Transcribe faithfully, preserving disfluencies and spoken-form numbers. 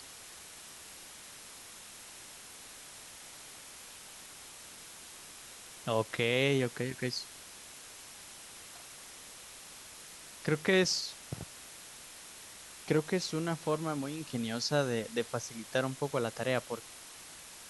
Ok, ok, ok. s- Creo que es, creo que es una forma muy ingeniosa de, de facilitar un poco la tarea,